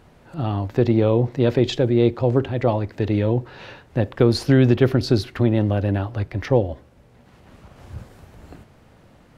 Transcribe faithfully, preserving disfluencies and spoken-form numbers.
uh, video, the F H W A culvert hydraulic video that goes through the differences between inlet and outlet control.